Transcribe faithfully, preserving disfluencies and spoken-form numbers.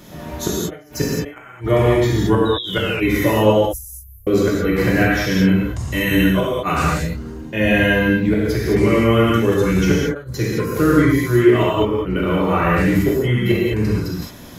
So today I'm going to work Bentley Falls, Bentley Connection, and O I. And you have to take the one oh one towards the trigger, take the thirty-three all the way into O I, and before you get into the